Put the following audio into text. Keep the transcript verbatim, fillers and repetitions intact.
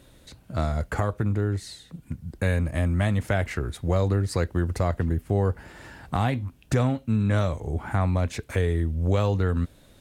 uh, carpenters, and, and manufacturers, welders, like we were talking before. I don't know how much a welder